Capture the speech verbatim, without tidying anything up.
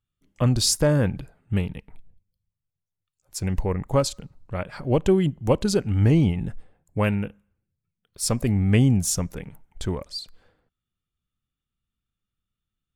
understand meaning? That's an important question, right? What do we, what does it mean when something means something to us?